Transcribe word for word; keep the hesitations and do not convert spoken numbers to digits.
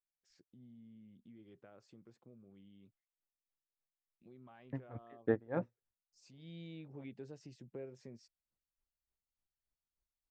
S- Y, y Vegeta siempre es como muy, muy Muy Minecraft. serias. Sí, jueguitos así súper sencillos.